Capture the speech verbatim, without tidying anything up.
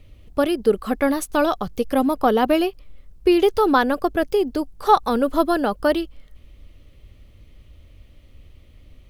ପରେ ଦୁର୍ଘଟଣାସ୍ଥଳ ଅତିକ୍ରମ କଲାବେଳେ ପୀଡ଼ିତମାନଙ୍କ ପ୍ରତି ଦୁଃଖ ଅନୁଭବ ନକରି